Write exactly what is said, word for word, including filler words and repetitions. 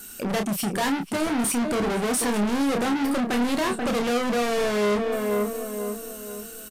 gratificante, me siento orgullosa de mí y de todas mis compañeras por el logro